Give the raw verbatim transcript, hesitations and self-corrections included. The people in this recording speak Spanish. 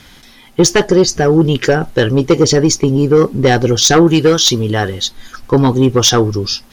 Esta cresta única permite que sea distinguido de hadrosáuridos similares, como "Gryposaurus",